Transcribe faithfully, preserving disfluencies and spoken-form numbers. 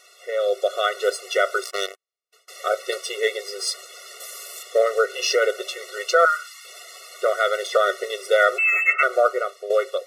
Hill behind Justin Jefferson. I think T. Higgins is going where he should at the two three turn. Don't have any strong opinions there. I'm market on Boyd, but